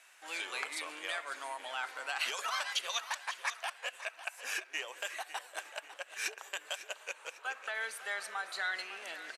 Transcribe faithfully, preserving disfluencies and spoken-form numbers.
Absolutely. So, You're yeah. never normal after that. But there's there's my journey, and